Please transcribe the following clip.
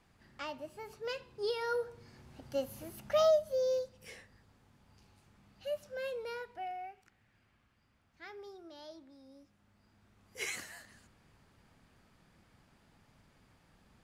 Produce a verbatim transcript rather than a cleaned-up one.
Uh, this is Matthew. This is Crazy. Here's my number. Call me maybe.